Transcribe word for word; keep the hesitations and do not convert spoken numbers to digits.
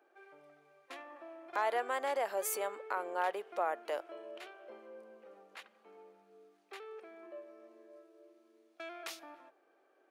അരമന രഹസ്യം അങ്ങാടിപ്പാട്ട്.